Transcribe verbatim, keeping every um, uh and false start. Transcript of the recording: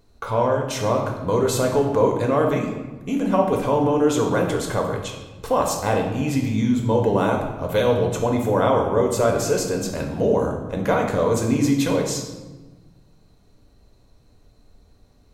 Car, truck, motorcycle, boat, and R V. Even help with homeowners or renters coverage. Plus, add an easy-to-use mobile app, available twenty-four hour roadside assistance, and more, and Geico is an easy choice.